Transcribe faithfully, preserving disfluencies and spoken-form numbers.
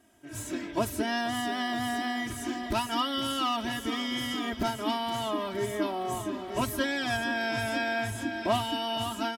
حسین پناه بی پناهی حسین